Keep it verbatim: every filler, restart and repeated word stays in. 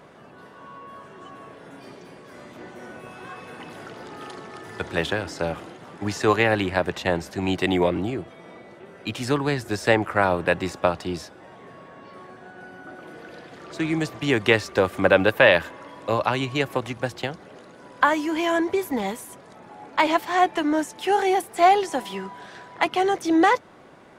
A pleasure, sir. We so rarely have a chance to meet anyone new. It is always the same crowd at these parties. So you must be a guest of Madame de Fer. Or are you here for Duc Bastien? Are you here on business? I have heard the most curious tales of you. I cannot imagine...